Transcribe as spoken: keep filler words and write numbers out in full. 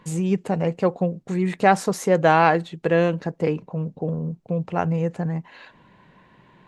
visita, né? Que é o convívio que a sociedade branca tem com, com, com o planeta, né?